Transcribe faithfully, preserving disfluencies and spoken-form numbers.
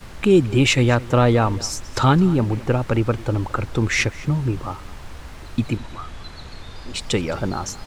के देशयात्रायां स्थानीयमुद्रापरिवर्तनं कर्तुं शक्नोमि वा इति मम निश्चयः नास्ति।